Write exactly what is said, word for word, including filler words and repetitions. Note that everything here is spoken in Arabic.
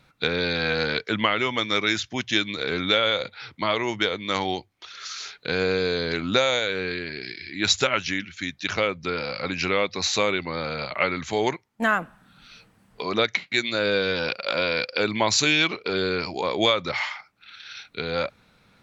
المعلومة أن الرئيس بوتين لا معروف بأنه لا يستعجل في اتخاذ الإجراءات الصارمة على الفور. نعم. ولكن المصير واضح.